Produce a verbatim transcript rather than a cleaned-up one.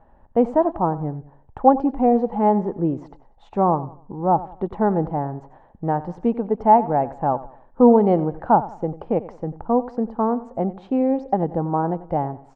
They set upon him twenty pairs of hands at least, strong, rough, determined hands, not to speak of the tag-rag's help, who went in with cuffs and kicks and pokes and taunts and cheers and a demonic dance.